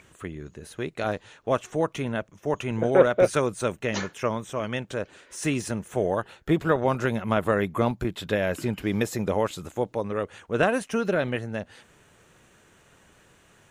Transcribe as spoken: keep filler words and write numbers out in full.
for you this week. I watched fourteen, fourteen more episodes of Game of Thrones, so I'm into season four. People are wondering, am I very grumpy today? I seem to be missing the horses, the football on the road. Well, that is true that I'm missing them.